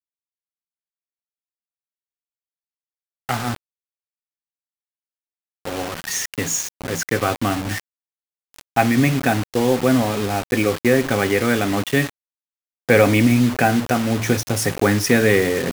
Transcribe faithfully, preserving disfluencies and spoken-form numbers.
Ajá. Oh, es que es es que Batman a mí me encantó, bueno, la trilogía de Caballero de la Noche, pero a mí me encanta mucho esta secuencia de